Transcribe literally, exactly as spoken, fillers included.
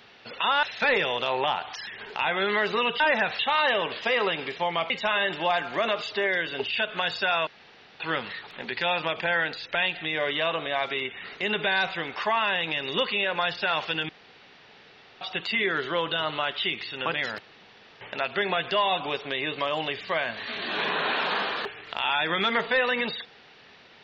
I failed a lot. I remember as a little child, I have child failing before my times where I'd run upstairs and shut myself in the room. And because my parents spanked me or yelled at me, I'd be in the bathroom crying and looking at myself in the mirror. The tears roll down my cheeks in the mirror. And I'd bring my dog with me. He was my only friend. I remember failing in school.